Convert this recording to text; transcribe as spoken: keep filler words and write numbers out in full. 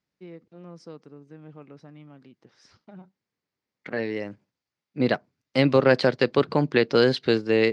Sí, con nosotros, de mejor los animalitos. Re bien. Mira, emborracharte por completo después de